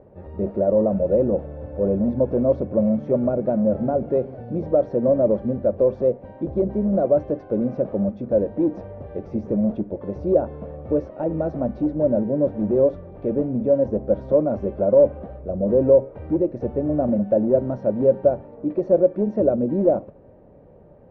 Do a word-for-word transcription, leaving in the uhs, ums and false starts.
declaró la modelo. Por el mismo tenor se pronunció Marga Nernalte, Miss Barcelona dos mil catorce, y quien tiene una vasta experiencia como chica de pits. Existe mucha hipocresía, pues hay más machismo en algunos videos que ven millones de personas, declaró. La modelo pide que se tenga una mentalidad más abierta y que se repiense la medida.